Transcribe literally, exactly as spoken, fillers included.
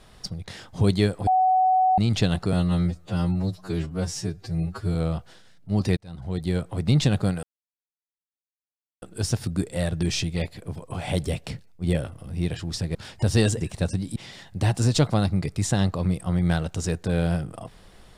mondjuk, hogy, hogy nincsenek olyan, amit a múltkor is beszéltünk múlt héten, hogy, hogy nincsenek olyan összefüggő erdőségek, a hegyek, ugye a híres úszegek. Tehát, hogy ez, tehát, hogy, de hát azért csak van nekünk egy Tiszánk, ami, ami mellett azért